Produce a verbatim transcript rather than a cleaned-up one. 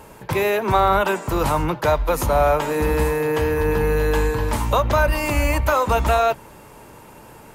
के मार तू हमका पसावे, ओ परी तो बता